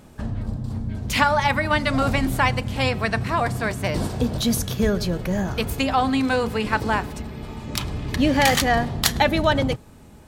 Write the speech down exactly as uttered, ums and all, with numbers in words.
Tell everyone to move inside the cave where the power source is. It just killed your girl. It's the only move we have left. You heard her. Everyone in the...